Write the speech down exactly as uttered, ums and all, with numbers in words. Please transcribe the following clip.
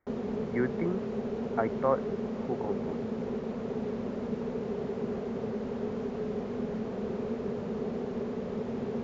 You think I thought who confirm?